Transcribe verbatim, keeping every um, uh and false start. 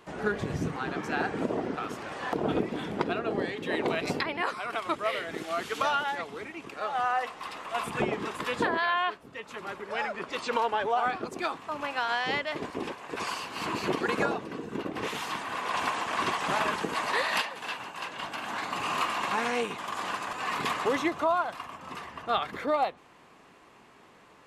purchase some items at Costco. I don't know where Adrian went. I know. I don't have a brother anymore. Goodbye. Yeah, where did he go? Bye. Let's leave. Let's ditch him. Uh, let's ditch him. I've been waiting to ditch him all my life. All right, let's go. Oh my God. Where'd he go? Hey, where's your car? Oh, crud.